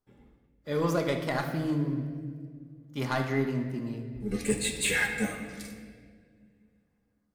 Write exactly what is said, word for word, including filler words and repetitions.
It was like a caffeine dehydrating thingy. It'll get you jacked up.